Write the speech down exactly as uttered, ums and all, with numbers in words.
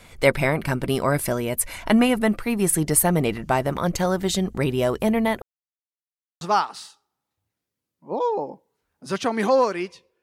their parent company, or affiliates, and may have been previously disseminated by them on television, radio, internet. Z vás. Ó, začal mi hovoriť